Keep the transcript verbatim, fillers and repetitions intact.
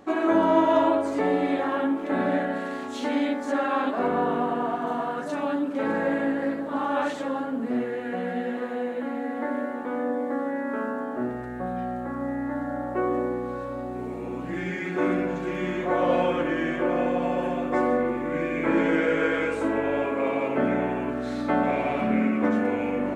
그렇지 않게 십자가 전개하셨네.